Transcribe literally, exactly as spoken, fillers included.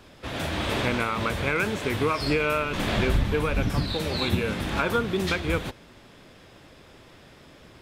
And uh, my parents, they grew up here. They, they were at a kampong over here. I haven't been back here